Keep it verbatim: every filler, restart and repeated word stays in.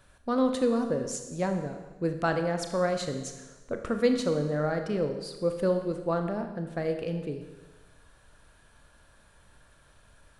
One or two others, younger, with budding aspirations, but provincial in their ideals, were filled with wonder and vague envy.